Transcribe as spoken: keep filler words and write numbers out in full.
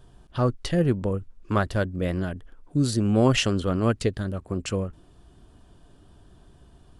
How terrible, muttered Bernard, whose emotions were not yet under control.